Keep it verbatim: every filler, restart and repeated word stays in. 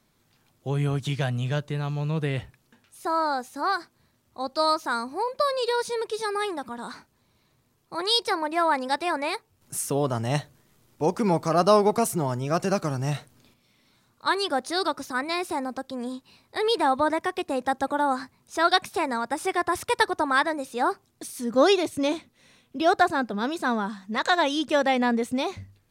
泳ぎが苦手なもので。そうそう、お父さん本当に漁師向きじゃないんだから。お兄ちゃんも漁は苦手よね。そうだね、僕も体を動かすのは苦手だからね。兄が中学さんねん生の時に海で溺れかけていたところを小学生の私が助けたこともあるんですよ。すごいですね。亮太さんとマミさんは仲がいい兄弟なんですね。